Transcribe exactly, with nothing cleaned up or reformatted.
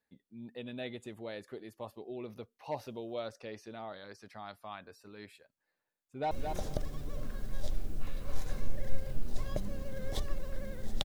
in a negative way as quickly as possible all of the possible worst case scenarios to try and find a solution. So that that's